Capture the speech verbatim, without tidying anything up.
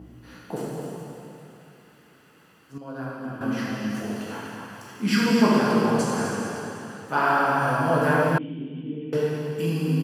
مادر همیشه فوت کرد. ایشون رو فوت کرد و مادر این